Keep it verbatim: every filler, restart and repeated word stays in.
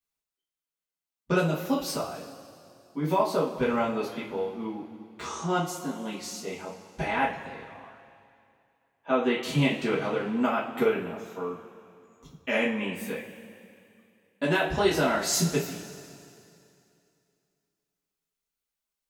But on the flip side, we've also been around those people who constantly say how bad they are, how they can't do it, how they're not good enough for anything. And that plays on our sympathy.